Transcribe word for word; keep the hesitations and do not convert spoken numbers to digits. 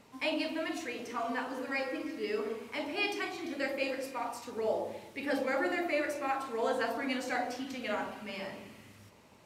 and give them a treat, tell them that was the right thing to do, and pay attention to their favorite spots to roll, because wherever their favorite spot to roll is, that's where you're going to start teaching it on command.